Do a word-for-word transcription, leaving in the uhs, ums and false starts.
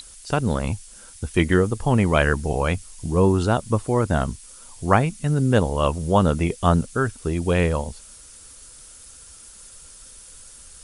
Suddenly, the figure of the Pony Rider boy rose up before them, right in the middle of one of the unearthly wails.